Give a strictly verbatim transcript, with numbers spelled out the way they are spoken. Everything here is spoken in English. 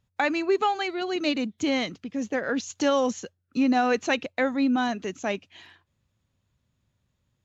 I mean, we've only really made a dent because there are still, you know, it's like every month, it's like,